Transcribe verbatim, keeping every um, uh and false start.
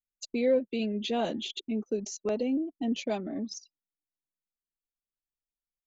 Fear of being judged includes sweating and tremors.